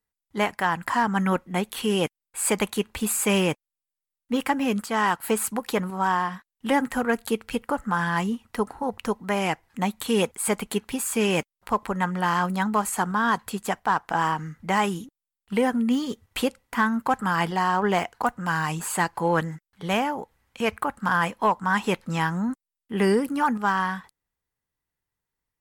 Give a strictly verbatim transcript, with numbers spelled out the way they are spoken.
และการฆ่ามนุษย์ในเขตเศรษฐกิจพิเศษมีคำเห็นจาก Facebook เขียนว่าเรื่องธุรกิจผิดกฎหมายทุกรูปทุกแบบในเขตเศรษฐกิจพิเศษพวกผู้นำลาวยังบ่สามารถที่จะปราบปรามได้เรื่องนี้ผิดทั้งกฎหมายลาวและกฎหมายสากลแล้วเหตุกฎหมายออกมาเฮ็ดหยังหรือย้อนว่า